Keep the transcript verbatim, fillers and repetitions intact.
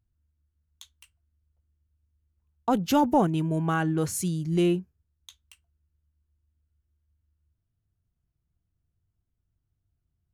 Ọjọ́bọ̀ ni mo máa lọ sí ilé.